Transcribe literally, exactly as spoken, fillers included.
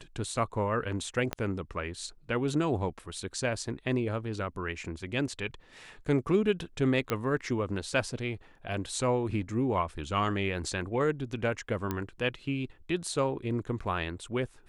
attempt to succor and strengthen the place, there was no hope for success in any of his operations against it, concluded to make a virtue of necessity, and so he drew off his army and sent word to the Dutch government that he did so in compliance with